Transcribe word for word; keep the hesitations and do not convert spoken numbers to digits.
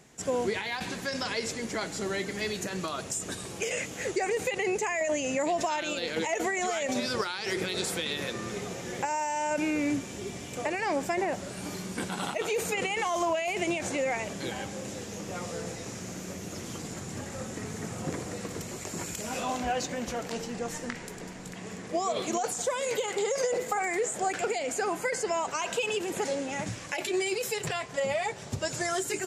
Cool. We, I have to fit in the ice cream truck, so Ray can pay me ten bucks. You have to fit entirely, your whole body, entirely. every do limb. Do I have to do the ride, or can I just fit in? Um, I don't know. We'll find out. If you fit in all the way, then you have to do the ride. Okay. Can I go in the ice cream truck with you, Dustin? Well, let's try and get him in first. Like, okay, so first of all, I can't even fit in here. I can maybe fit back there, but realistically.